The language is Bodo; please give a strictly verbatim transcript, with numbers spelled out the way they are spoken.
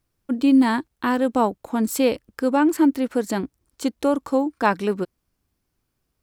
अलाउद्दीनआ आरोबाव खनसे गोबां सान्थ्रिफोरजों चित्तौड़खौ गाग्लोबो।